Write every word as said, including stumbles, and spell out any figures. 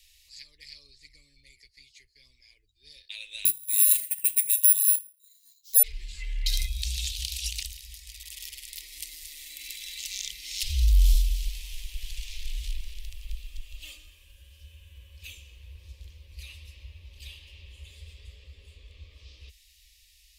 how the hell is he going to make a feature film out of this? Out of that, yeah. I get that a lot. So,